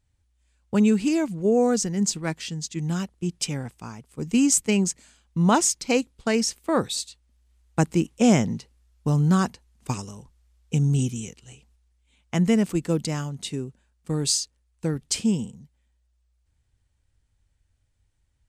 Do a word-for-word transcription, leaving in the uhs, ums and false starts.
When you hear of wars and insurrections, do not be terrified, for these things must take place first, but the end will not follow immediately. And then if we go down to verse thirteen,